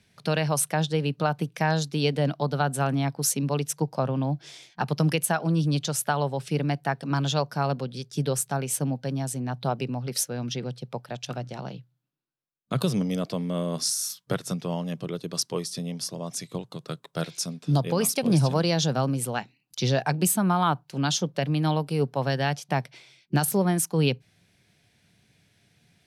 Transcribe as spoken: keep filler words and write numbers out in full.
ktorého z každej výplaty každý jeden odvádzal nejakú symbolickú korunu a potom, keď sa u nich niečo stalo vo firme, tak manželka alebo deti dostali sumu peňazí na to, aby mohli v svojom živote pokračovať ďalej. Ako sme my na tom percentuálne podľa teba s poistením Slováci? Koľko tak percent? No poisťovne hovoria, že veľmi zle. Čiže ak by som mala tú našu terminológiu povedať, tak na Slovensku je